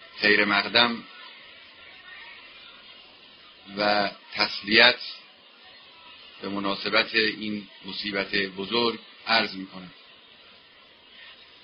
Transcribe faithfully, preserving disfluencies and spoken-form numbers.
خیر مقدم و تسلیت به مناسبت این مصیبت بزرگ عرض می‌کنم.